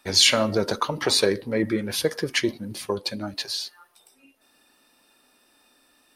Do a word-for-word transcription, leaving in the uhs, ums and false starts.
He has shown that acamprosate may be an effective treatment for tinnitus.